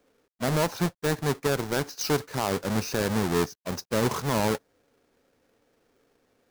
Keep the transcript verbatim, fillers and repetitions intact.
Mae modd rhedeg neu gerdded trwy'r cae yn y lle newydd, ond dewch nôl